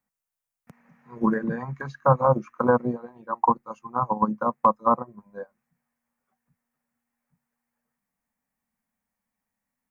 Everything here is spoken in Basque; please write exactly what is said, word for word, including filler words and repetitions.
Gure lehen kezka da Euskal Herriaren iraunkortasuna hogeita batgarren mendean.